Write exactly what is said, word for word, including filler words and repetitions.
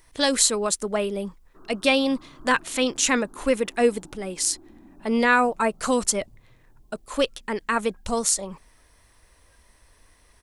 Closer was the wailing. Again, that faint tremor quivered over the place. And now I caught it, a quick and avid pulsing.